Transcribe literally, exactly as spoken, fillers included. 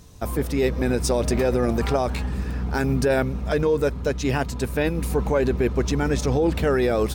fifty-eight minutes altogether on the clock, and um, I know that, that you had to defend for quite a bit, but you managed to hold Kerry out.